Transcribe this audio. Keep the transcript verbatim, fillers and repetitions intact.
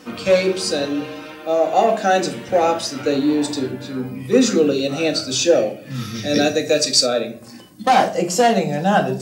capes and uh, all kinds of props that they use to, to visually enhance the show. And I think that's exciting. But exciting or not, it's